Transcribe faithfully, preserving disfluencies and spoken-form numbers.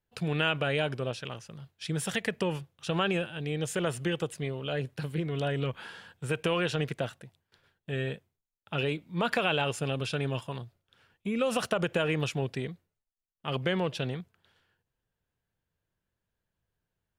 תמונה הבעיה הגדולה של ארסנל, שהיא משחקת טוב. עכשיו אני, אני אנסה להסביר את עצמי, אולי תבין, אולי לא. זה תיאוריה שאני פיתחתי. אה, הרי מה קרה לארסנל בשנים האחרונות? היא לא זכתה בתארים משמעותיים, הרבה מאוד שנים.